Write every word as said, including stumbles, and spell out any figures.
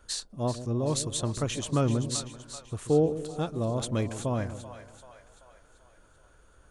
After the loss of some precious moments, the fort at last made fire.